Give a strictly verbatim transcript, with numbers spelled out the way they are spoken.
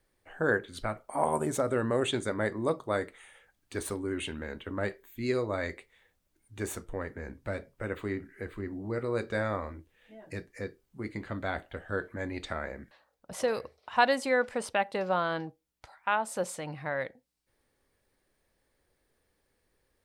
hurt. It's about all these other emotions that might look like disillusionment or might feel like disappointment. But but if we if we whittle it down, yeah. it, it we can come back to hurt many times. So how does your perspective on processing hurt